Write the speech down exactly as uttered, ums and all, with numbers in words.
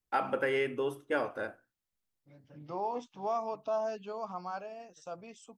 आप बताइए दोस्त क्या होता है। दोस्त वह होता है जो हमारे सभी सुख